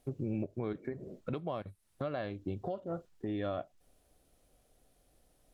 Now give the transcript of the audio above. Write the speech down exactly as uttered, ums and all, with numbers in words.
một người chuyên đúng rồi, nó là diện code đó thì uh,